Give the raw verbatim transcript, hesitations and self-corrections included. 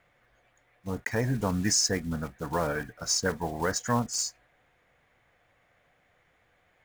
Located on this segment of the road are several restaurants.